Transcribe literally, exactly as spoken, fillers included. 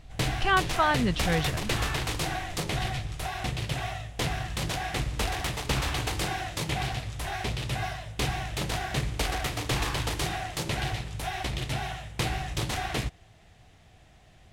Can't find the treasure.